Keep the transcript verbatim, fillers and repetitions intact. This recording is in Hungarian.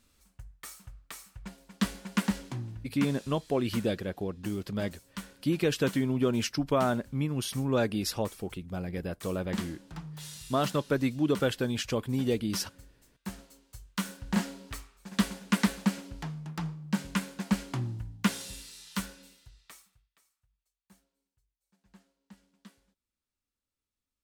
Kén nappali hidegrekord dőlt meg. Kékestetőn ugyanis csupán mínusz nulla egész hat fokig melegedett a levegő. Másnap pedig Budapesten is csak négy egész